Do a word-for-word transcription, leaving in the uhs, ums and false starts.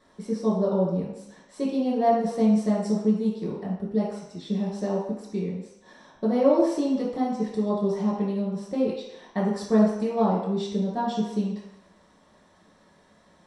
of the audience, seeking in them the same sense of ridicule and perplexity she herself experienced. But they all seemed attentive to what was happening on the stage and expressed delight, which to Natasha seemed